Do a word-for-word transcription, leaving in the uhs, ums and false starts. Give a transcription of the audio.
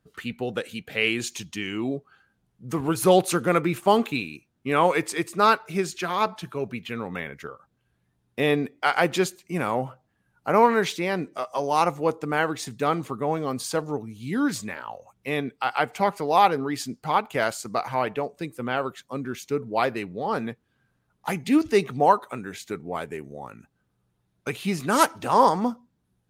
people that he pays to do, the results are going to be funky. You know, it's it's not his job to go be general manager. And I, I just, you know, I don't understand a, a lot of what the Mavericks have done for going on several years now. And I, I've talked a lot in recent podcasts about how I don't think the Mavericks understood why they won. I do think Mark understood why they won. Like, he's not dumb.